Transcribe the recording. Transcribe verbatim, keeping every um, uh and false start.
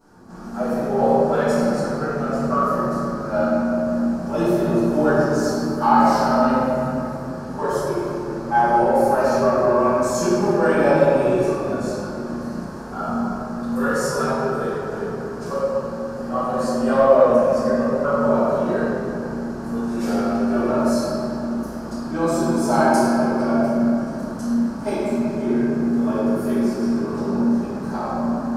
I think all the plastics are pretty much perfect. Uh, Layfield is gorgeous. Eye shine. Of course, we have all fresh rubber on. Super great L E Ds on this. Um, very selective. They, they put obviously yellow L E Ds here, but purple up here for the uh, donuts. We also decided to put uh, pink here to light the faces.